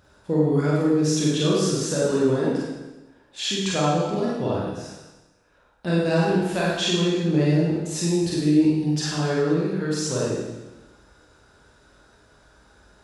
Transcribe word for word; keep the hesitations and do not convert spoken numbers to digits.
For wherever Mister Joseph Sedley went, she traveled likewise, and that infatuated man seemed to be entirely her slave.